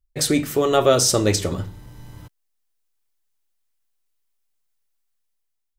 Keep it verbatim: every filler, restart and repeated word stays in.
Next week for another Sunday Strummer.